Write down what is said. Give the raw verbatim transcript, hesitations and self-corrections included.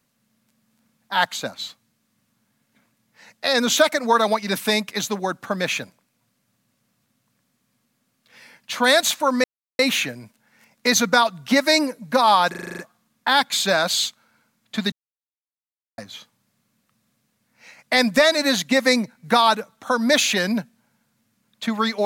Access. And the second word I want you to think is the word permission. Transformation is about giving God access to the eyes. And then it is giving God permission to reorder.